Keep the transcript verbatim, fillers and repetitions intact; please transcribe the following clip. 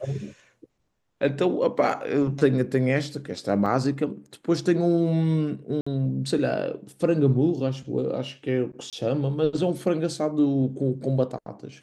Então, opá, eu tenho, tenho esta, que esta é a básica. Depois tenho um, um, sei lá, frango burro, acho, acho que é o que se chama, mas é um frango assado com, com batatas.